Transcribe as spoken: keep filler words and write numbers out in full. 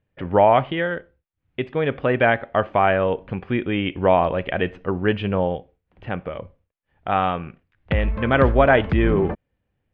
raw here, it's going to play back our file completely raw, like at its original tempo. Um, and no matter what I do,